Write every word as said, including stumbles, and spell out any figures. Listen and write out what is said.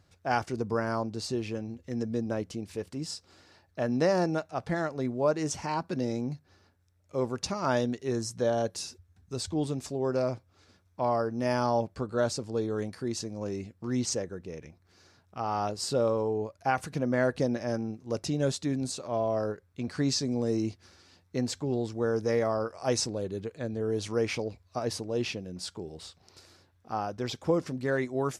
after the Brown decision in the mid nineteen fifties. And then apparently what is happening over time is that the schools in Florida are now progressively or increasingly resegregating. Uh, so African-American and Latino students are increasingly in schools where they are isolated and there is racial isolation in schools. Uh, there's a quote from Gary Orf-